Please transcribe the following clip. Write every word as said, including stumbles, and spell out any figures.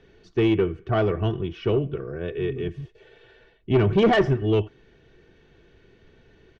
state of Tyler Huntley's shoulder. If, you know, he hasn't looked